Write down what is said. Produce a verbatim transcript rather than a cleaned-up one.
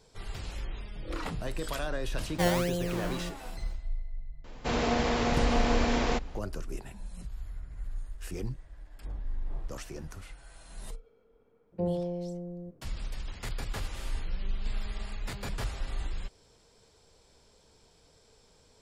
Hay que parar a esa chica antes de que le avise. ¿Cuántos vienen? ¿Cien? ¿Doscientos? Miles.